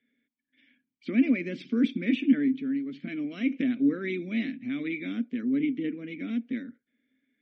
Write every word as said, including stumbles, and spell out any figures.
So anyway, this first missionary journey was kind of like that, where he went, how he got there, what he did when he got there.